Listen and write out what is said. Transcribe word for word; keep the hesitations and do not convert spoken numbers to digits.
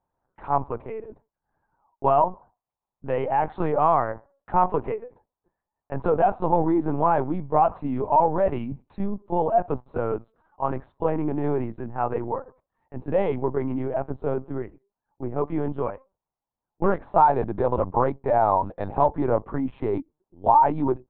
complicated. Well, they actually are complicated. And so that's the whole reason why we brought to you already two full episodes on explaining annuities and how they work. And today we're bringing you episode three. We hope you enjoy it. We're excited to be able to break down and help you to appreciate why you would